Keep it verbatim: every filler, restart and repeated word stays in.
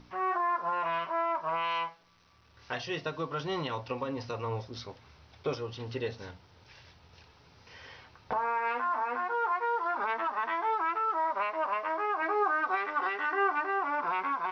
А еще есть такое упражнение, вот тромбонист одного услышал, тоже очень интересное.